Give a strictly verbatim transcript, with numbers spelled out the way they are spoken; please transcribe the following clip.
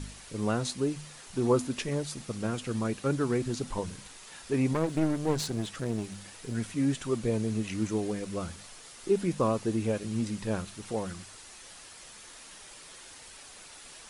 And lastly, there was the chance that the master might underrate his opponent, that he might be remiss in his training and refuse to abandon his usual way of life, if he thought that he had an easy task before him.